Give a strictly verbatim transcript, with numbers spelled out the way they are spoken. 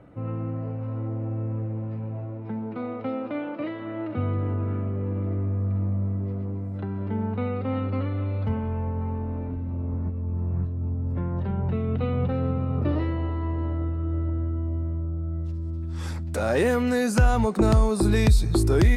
Таємний замок на узліссі стоїть.